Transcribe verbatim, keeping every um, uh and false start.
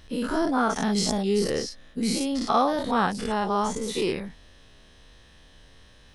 He could not understand users, who seemed all at once to have lost his fear.